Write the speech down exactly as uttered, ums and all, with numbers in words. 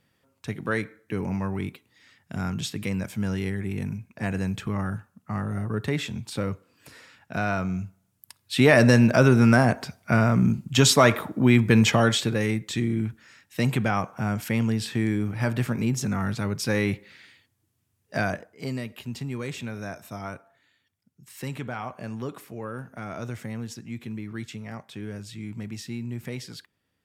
take a break, do it one more week, um, just to gain that familiarity and add it into our our uh, rotation. So, um, so yeah. And then other than that, um, just like we've been charged today to think about uh, families who have different needs than ours, I would say, uh, in a continuation of that thought, think about and look for uh, other families that you can be reaching out to as you maybe see new faces.